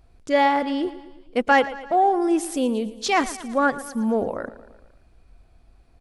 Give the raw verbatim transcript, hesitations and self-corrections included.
Daddy, if I'd only seen you just once more.